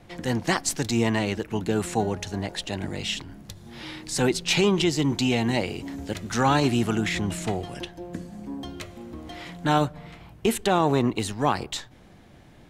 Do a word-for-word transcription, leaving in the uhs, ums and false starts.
then that's the D N A that will go forward to the next generation. So it's changes in D N A that drive evolution forward. Now, if Darwin is right,